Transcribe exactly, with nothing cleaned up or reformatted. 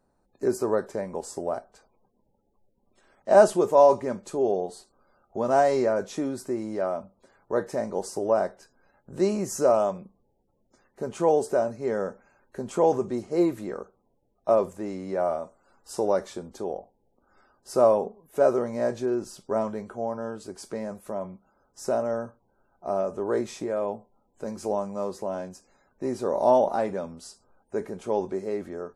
is the rectangle select. As with all GIMP tools, when I uh, choose the uh, rectangle select, these um, controls down here control the behavior of the uh, selection tool. So feathering edges, rounding corners, expand from center, uh, the ratio, things along those lines. These are all items that control the behavior